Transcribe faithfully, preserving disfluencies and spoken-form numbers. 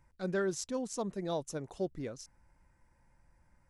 And there is still something else in Colpius.